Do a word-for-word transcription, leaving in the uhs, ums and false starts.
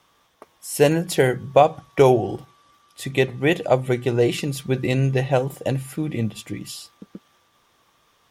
Senator Bob Dole to get rid of regulations within the health and food industries.